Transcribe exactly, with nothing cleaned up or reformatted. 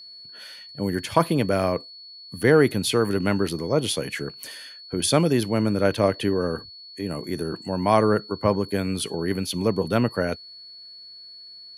And when you're talking about very conservative members of the legislature, who some of these women that I talked to are, you know, either more moderate Republicans or even some liberal Democrats,